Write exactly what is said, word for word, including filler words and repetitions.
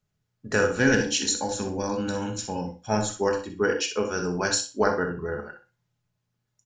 The village is also well known for Ponsworthy Bridge over the West Webburn River.